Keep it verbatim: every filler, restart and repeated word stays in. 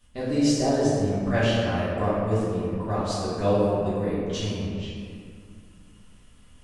At least that is the impression I have brought with me across the gulf of the great change.